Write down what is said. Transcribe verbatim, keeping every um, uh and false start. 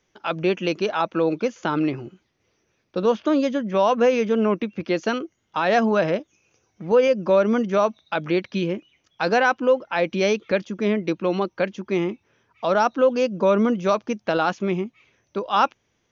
Update लेके आप लोगों के सामने हूँ। तो दोस्तों ये जो जॉब है, ये जो नोटिफिकेशन आया हुआ है वो एक गवर्नमेंट जॉब अपडेट की है। अगर आप लोग आई टी आई कर चुके हैं, डिप्लोमा कर चुके हैं और आप लोग एक गवर्नमेंट जॉब की तलाश में हैं तो आप